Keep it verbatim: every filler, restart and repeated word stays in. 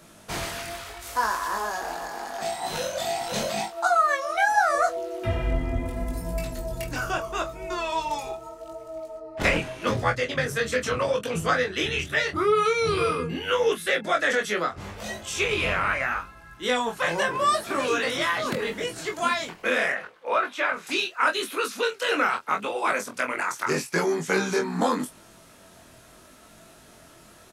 Hei, nu poate nimeni să încerce o nouă tunsoare în liniște? Nu se poate așa ceva! Ce e aia? E un fel de monstru uriaș, priviți și voi! Orice ar fi, a distrus fântâna! A doua oară săptămâna asta! Este un fel de monstru!